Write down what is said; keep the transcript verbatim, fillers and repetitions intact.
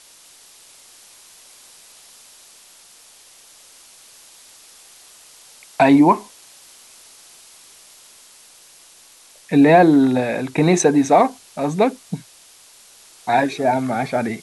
ايوه، اللي هي ال- الكنيسة دي، صح قصدك؟ عاش يا عم، عاش عليك.